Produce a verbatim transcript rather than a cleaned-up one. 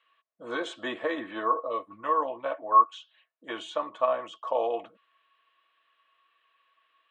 This behavior of neural networks is sometimes called